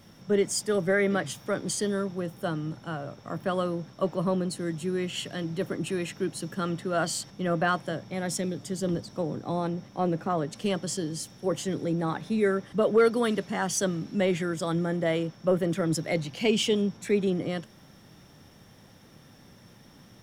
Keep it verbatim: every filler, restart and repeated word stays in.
but it's still very much front and center with um, uh, our fellow Oklahomans who are Jewish, and different Jewish groups have come to us, you know, about the anti-Semitism that's going on on the college campuses. Fortunately not here, but we're going to pass some measures on Monday, both in terms of education, treating anti